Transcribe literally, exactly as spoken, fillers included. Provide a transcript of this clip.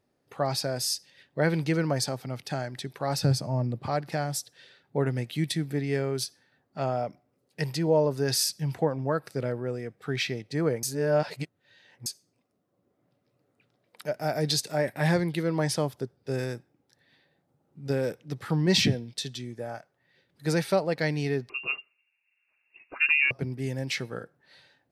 process, or I haven't given myself enough time to process on the podcast or to make YouTube videos uh, and do all of this important work that I really appreciate doing. I, I just, I, I haven't given myself the, the, the, the permission to do that because I felt like I needed to and be an introvert.